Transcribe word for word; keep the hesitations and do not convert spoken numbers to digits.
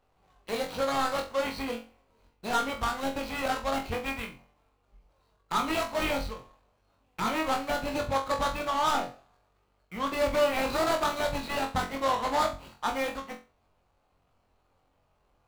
ইলেকশনের আগত কইছিল যে আমি বাংলাদেশে ইয়ার পরে খেতে দিম, আমিও কই আছো আমি বাংলাদেশে পক্ষপাতী নহয়, ইউডিএফ এজনে বাংলাদেশে থাকিব অসমত, আমি এইটো